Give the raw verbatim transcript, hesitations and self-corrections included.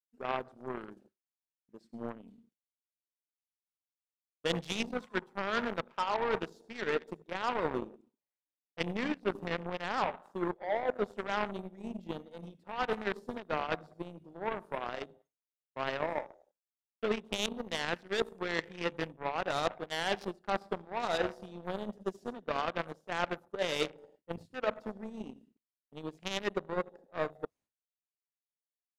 God's word this morning. Then Jesus returned in the power of the Spirit to Galilee, and news of him went out through all the surrounding region, and he taught in their synagogues, being glorified by all. So he came to Nazareth, where he had been brought up, and as his custom was, he went into the synagogue on the Sabbath day and stood up to read. And he was handed the book of the